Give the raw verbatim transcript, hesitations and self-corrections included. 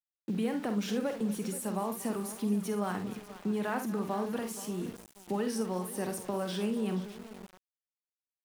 Бентам живо интересовался русскими делами, не раз бывал в России, пользовался расположением